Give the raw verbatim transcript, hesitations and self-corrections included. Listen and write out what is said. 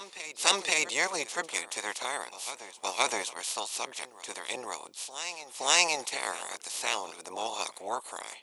Some paid yearly tribute to their tyrants, while others were still subject to their inroads, flying in terror at the sound of the Mohawk war cry.